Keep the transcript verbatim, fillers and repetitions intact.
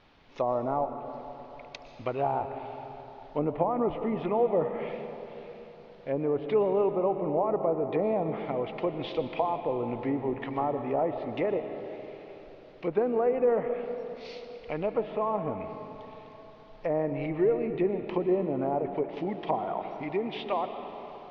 Sorry now. But uh, when the pond was freezing over and there was still a little bit open water by the dam, I was putting some popple and the beaver would come out of the ice and get it. But then later, I never saw him. And he really didn't put in an adequate food pile. He didn't stock